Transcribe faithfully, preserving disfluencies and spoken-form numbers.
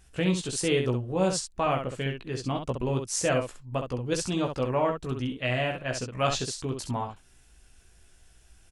Strange to say, the worst part of it is not the blow itself, but the whistling of the rod through the air as it rushes to its mark.